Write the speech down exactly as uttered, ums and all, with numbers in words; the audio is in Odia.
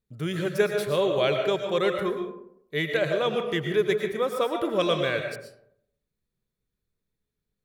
ଦୁଇ ହଜାର ଛଅ ୱାର୍ଲ୍ଡ କପ୍ ପରଠୁ ଏଇଟା ହେଲା ମୁଁ ଟିଭିରେ ଦେଖିଥିବା ସବୁଠୁ ଭଲ ମ୍ୟାଚ୍ ।